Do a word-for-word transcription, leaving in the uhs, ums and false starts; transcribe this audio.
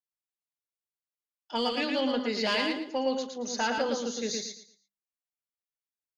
A l'abril del mateix any fou expulsat de l'associació.